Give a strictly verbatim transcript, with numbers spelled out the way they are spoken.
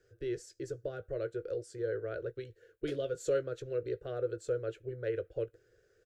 this is a byproduct of L C O, right? Like we we love it so much and want to be a part of it so much. We made a pod.